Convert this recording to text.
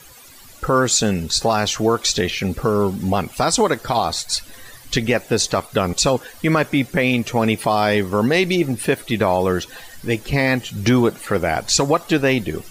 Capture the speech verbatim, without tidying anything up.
person slash workstation per month. That's what it costs to get this stuff done. So you might be paying twenty-five dollars or maybe even fifty dollars. They can't do it for that. So what do they do?